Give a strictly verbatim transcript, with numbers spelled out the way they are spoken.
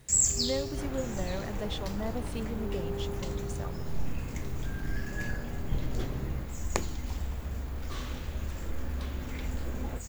Nobody will know, and they shall never see him again, she thought herself.